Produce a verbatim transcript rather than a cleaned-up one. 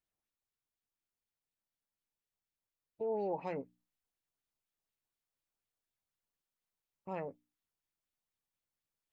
おー、はい、はい。